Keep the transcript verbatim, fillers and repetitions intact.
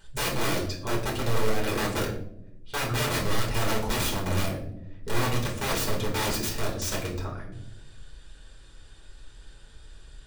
Right, I think you know around it over. He agreed, but I had no question on that. It won't get the foresight to raise his head a second time.